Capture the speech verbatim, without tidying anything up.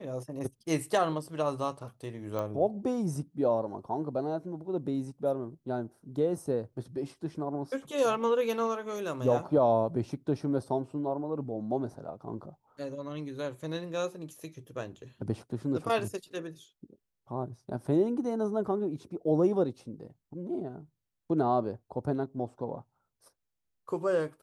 Ya sen eski, eski arması biraz daha tatlıydı, güzeldi. Çok basic bir arma kanka. Ben hayatımda bu kadar basic bir arma. Yani G S mesela Beşiktaş'ın arması çok Türkiye güzel. armaları genel olarak öyle ama Yok ya. ya, Beşiktaş'ın ve Samsun'un armaları bomba mesela kanka. Evet, onların güzel. Fener'in, Galatasaray'ın ikisi de kötü bence. Ya Beşiktaş'ın da çok Paris iyi. seçilebilir. Paris. Yani Fener'inki de en azından kanka iç bir olayı var içinde. Bu ne ya? Bu ne abi? Kopenhag Moskova. Kupa